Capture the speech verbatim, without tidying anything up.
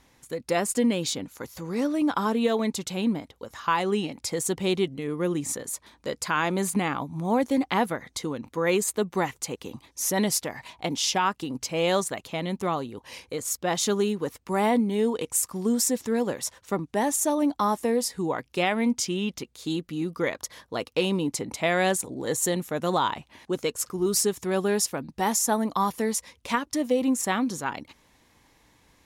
It's the destination for thrilling audio entertainment with highly anticipated new releases. The time is now more than ever to embrace the breathtaking, sinister, and shocking tales that can enthrall you, especially with brand new exclusive thrillers from best-selling authors who are guaranteed to keep you gripped, like Amy Tintera's Listen for the Lie. With exclusive thrillers from best-selling authors, captivating sound design,